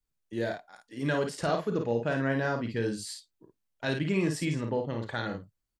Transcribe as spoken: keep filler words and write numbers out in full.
Yeah, you know, it's tough with the bullpen right now because at the beginning of the season, the bullpen was kind of